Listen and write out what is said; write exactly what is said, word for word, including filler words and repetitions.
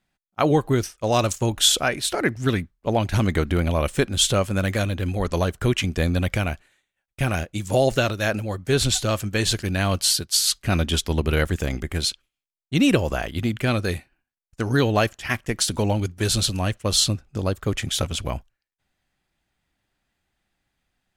I work with a lot of folks. I started really a long time ago doing a lot of fitness stuff, and then I got into more of the life coaching thing. Then I kind of kind of evolved out of that into more business stuff, and basically now it's it's kind of just a little bit of everything, because you need all that. You need kind of the the real life tactics to go along with business and life, plus the life coaching stuff as well.